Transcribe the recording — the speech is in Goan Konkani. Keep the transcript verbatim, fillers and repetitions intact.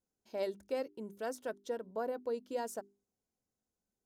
हॅल्थ कॅर इन्फ्रास्ट्रक्चर बऱ्या पैकी आसा.